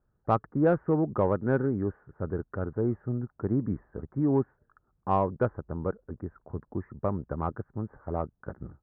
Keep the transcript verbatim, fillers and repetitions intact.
Paktia صوبُک governor, یُس صدر کرزئی سُنٛد قریبی سٲتھی اوس، آو دہَ ستمبر أکِس خۄدکُش بم دھماکس منٛز ہلاک کرنہٕ۔